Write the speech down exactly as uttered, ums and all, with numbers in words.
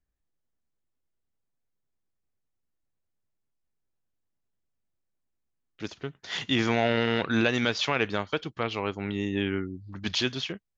Je sais plus. Ils ont l'animation, elle est bien faite ou pas? Genre ils ont mis euh, le budget dessus?